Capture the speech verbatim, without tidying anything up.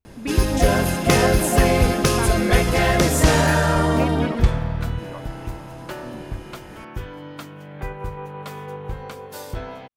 Just can't seem to make any sound.